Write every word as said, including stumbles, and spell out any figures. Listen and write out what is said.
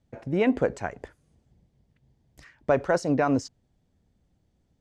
the input type. By pressing down the